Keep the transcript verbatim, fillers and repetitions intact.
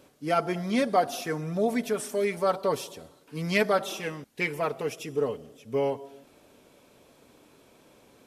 i aby nie bać się mówić o swoich wartościach i nie bać się tych wartości bronić, bo